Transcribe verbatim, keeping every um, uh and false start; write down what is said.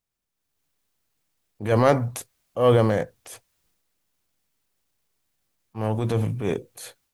جماد. اه جماد. موجودة في البيت.